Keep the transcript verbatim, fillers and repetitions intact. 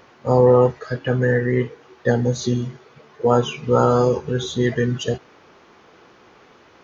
Overall, "Katamari Damacy" was well received in Japan.